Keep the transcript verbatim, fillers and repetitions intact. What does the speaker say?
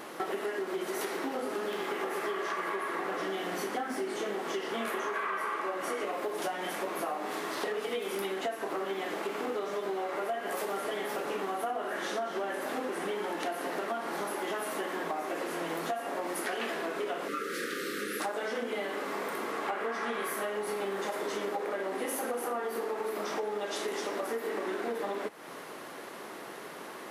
При приготовлении структуры сотрудники посетили доступ к инженерным сетям с священным учреждением службы сети вокруг здания спортзала. При выделении земельного участка управления архитектуры должно было указать, на каком расстоянии спортивного зала разрешена жилая застройка земельного участка. Информация должна содержаться в строительном паспорте земельного участка по муниципалитету квартира. Отражение ограждения своего земельного участка учеников провел без согласования с руководством школы номер четыре, что впоследствии публикует